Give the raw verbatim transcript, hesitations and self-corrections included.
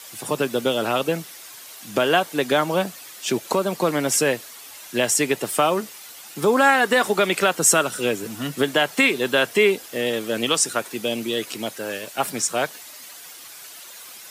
לפחות אני מדבר על הרדן, בלט לגמרי, שהוא קודם כל מנסה להשיג את הפאול, ואולי על הדרך הוא גם יקלט הסל אחרי זה. Mm-hmm. ולדעתי, לדעתי, ואני לא שיחקתי ב-אן בי איי כמעט אף משחק,